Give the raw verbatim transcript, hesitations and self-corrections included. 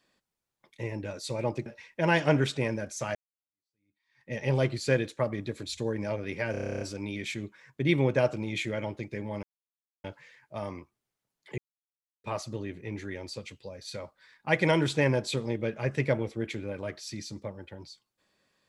And uh, so I don't think, and I understand that side. And, and like you said, it's probably a different story now that he has a knee issue. But even without the knee issue, I don't think they want to um, possibility of injury on such a play. So I can understand that certainly, but I think I'm with Richard that I'd like to see some punt returns.